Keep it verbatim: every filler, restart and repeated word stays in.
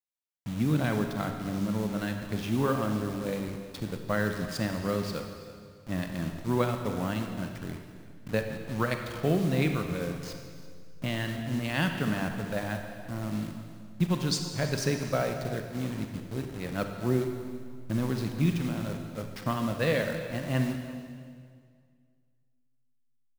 You and I were talking in the middle of the night because you were on your way to the fires in Santa Rosa and, and throughout the wine country that wrecked whole neighborhoods. And in the aftermath of that, um, people just had to say goodbye to their community completely and uproot. And there was a huge amount of, of trauma there. And, and